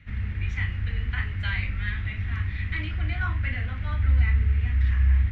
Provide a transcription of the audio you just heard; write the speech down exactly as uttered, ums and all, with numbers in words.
ดิฉันตื่นตันใจมากเลยค่ะอันนี้คุณได้ลองไปเดินรอบๆโรงแรมดูหรือยังคะ